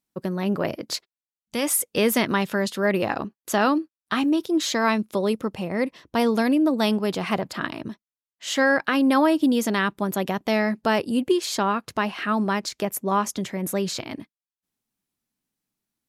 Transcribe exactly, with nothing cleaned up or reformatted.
spoken language. This isn't my first rodeo, so I'm making sure I'm fully prepared by learning the language ahead of time. Sure, I know I can use an app once I get there, but you'd be shocked by how much gets lost in translation.